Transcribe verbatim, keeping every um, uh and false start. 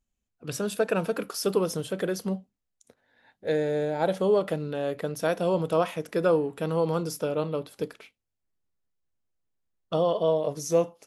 بس انا مش فاكر، انا فاكر قصته بس مش فاكر اسمه. آه عارف، هو كان كان ساعتها هو متوحد كده، وكان هو مهندس طيران لو تفتكر. اه اه بالظبط.